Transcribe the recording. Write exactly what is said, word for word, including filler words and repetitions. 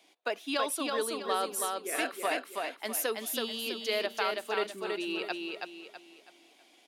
But he but also he really also loves, loves yeah, Bigfoot. Yeah, Bigfoot. And so and he, so he did a found footage movie. movie